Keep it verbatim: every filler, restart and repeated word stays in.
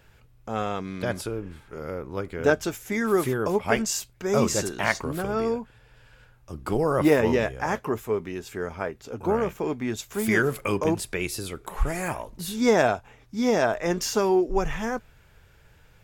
Um, that's a uh, like a that's a fear of, fear of open height. Spaces. Oh, that's acrophobia. No. Agoraphobia. Yeah, yeah. Acrophobia is fear of heights. Agoraphobia right. is fear, fear of, of open op- spaces or crowds. Yeah, yeah. And so what happens?